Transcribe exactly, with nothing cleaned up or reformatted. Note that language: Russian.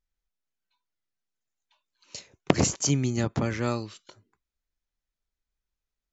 прости меня пожалуйста